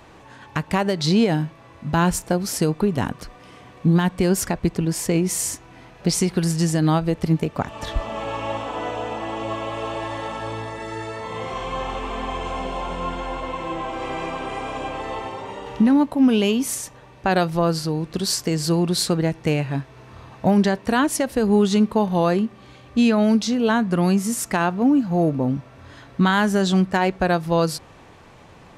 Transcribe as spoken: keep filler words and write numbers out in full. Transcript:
A cada dia basta o seu cuidado. Em Mateus capítulo seis, versículos dezenove a trinta e quatro. Não acumuleis para vós outros tesouros sobre a terra, onde a traça e a ferrugem corrói e onde ladrões escavam e roubam. Mas ajuntai para vós